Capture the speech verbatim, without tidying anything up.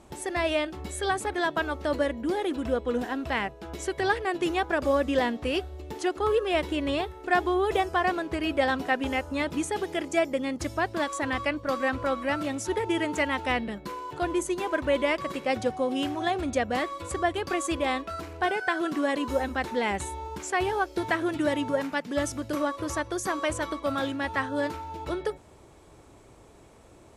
Senayan, Selasa delapan Oktober dua ribu dua puluh empat. Setelah nantinya Prabowo dilantik, Jokowi meyakini Prabowo dan para menteri dalam kabinetnya bisa bekerja dengan cepat melaksanakan program-program yang sudah direncanakan. Kondisinya berbeda ketika Jokowi mulai menjabat sebagai presiden pada tahun dua ribu empat belas. Saya waktu tahun dua ribu empat belas butuh waktu satu sampai satu koma lima tahun untuk